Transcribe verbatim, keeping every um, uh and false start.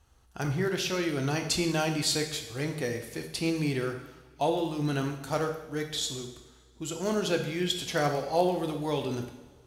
I'm here to show you a nineteen ninety-six Reinke fifteen meter all aluminum cutter rigged sloop whose owners have used to travel all over the world in the